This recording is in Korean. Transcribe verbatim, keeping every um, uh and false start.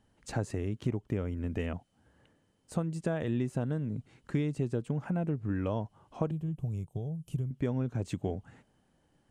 자세히 기록되어 있는데요. 선지자 엘리사는 그의 제자 중 하나를 불러 허리를 동이고 기름병을 가지고